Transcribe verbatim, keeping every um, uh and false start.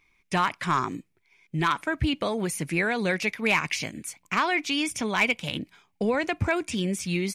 dot com. Not for people with severe allergic reactions, allergies to lidocaine, or the proteins used